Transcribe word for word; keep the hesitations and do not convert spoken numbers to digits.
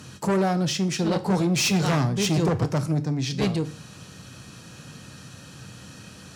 כל האנשים שלא קוראים שירה, שאיתו פתחנו את המשדר. בדיוק.